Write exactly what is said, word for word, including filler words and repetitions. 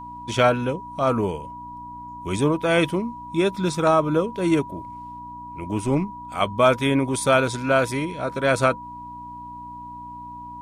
ልሻለሁ አሉ። ወይዘሮ ጣይቱም የት ልስራ ብለው ጠየቁ። ንጉሡም አባቴ ንጉሥ ሳህለ ሥላሴ አጥር ያሳጥ